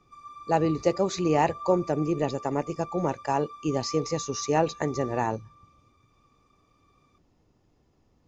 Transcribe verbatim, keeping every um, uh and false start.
La Biblioteca Auxiliar compta amb llibres de temàtica comarcal i de ciències socials en general.